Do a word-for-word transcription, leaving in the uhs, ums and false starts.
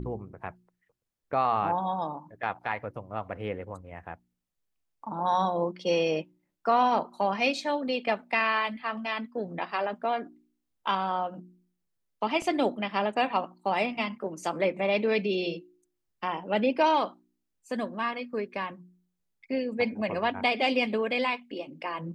ทุ่มนะครับ ก็อ๋อเกี่ยวกับการขนส่งระหว่างประเทศเลยพวกเนี้ยครับอ๋อโอเคก็ขอให้โชคดีกับการทำงานกลุ่มนะคะแล้วก็เอ่อขอให้สนุกนะคะแล้วก็ขอขอให้งานกลุ่มสำเร็จไปได้ด้วยดีอ่าวันนี้ก็สนุกมากได้คุยกัน คือขเป็นอบเหมือนกับว่าคุณครับได้ได้เรียนรู้ได้แลกเปลี่ยนกัน